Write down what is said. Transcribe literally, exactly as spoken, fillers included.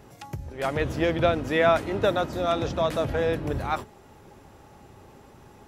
Wir haben jetzt hier wieder ein sehr internationales Starterfeld mit acht